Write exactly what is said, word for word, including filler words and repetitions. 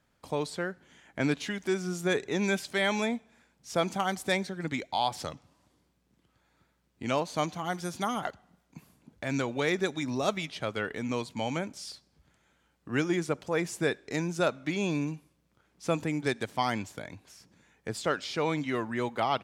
closer. And the truth is, is that in this family, sometimes things are going to be awesome. You know, sometimes it's not. And the way that we love each other in those moments really is a place that ends up being something that defines things. It starts showing you a real God